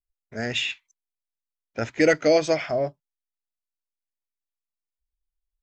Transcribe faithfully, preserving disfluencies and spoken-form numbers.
ماشي. تفكيرك اهو صح اهو.